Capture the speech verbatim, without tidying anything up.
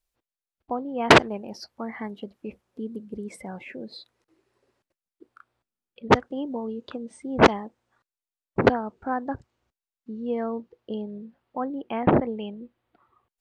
Polyethylene is four hundred fifty degrees Celsius. In the table, you can see that the product yield in polyethylene